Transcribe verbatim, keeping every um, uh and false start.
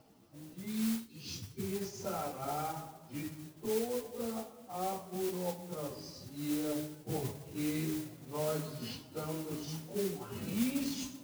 lhe expressará de toda a burocracia, porque nós estamos com risco